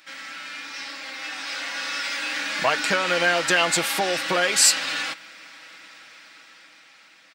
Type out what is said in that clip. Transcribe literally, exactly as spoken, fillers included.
Mike Kerner now down to fourth place.